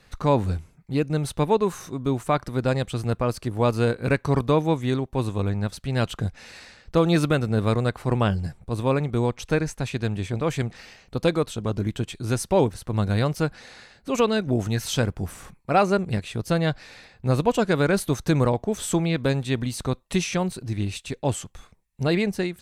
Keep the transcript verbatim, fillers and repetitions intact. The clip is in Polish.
Tkowy. Jednym z powodów był fakt wydania przez nepalskie władze rekordowo wielu pozwoleń na wspinaczkę. To niezbędny warunek formalny. Pozwoleń było czterysta siedemdziesiąt osiem. Do tego trzeba doliczyć zespoły wspomagające, złożone głównie z szerpów. Razem, jak się ocenia, na zboczach Everestu w tym roku w sumie będzie blisko tysiąc dwieście osób. Najwięcej w